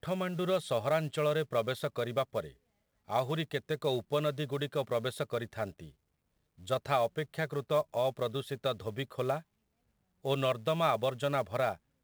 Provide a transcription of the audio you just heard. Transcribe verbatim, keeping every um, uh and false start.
କାଠମାଣ୍ଡୁର ସହରାଞ୍ଚଳରେ ପ୍ରବେଶ କରିବା ପରେ ଆହୁରି କେତେକ ଉପନଦୀଗୁଡ଼ିକ ପ୍ରବେଶ କରିଥାନ୍ତି, ଯଥା ଅପେକ୍ଷାକୃତ ଅପ୍ରଦୂଷିତ ଧୋବି ଖୋଲା ଓ ନର୍ଦ୍ଦମା ଆବର୍ଜନା ଭରା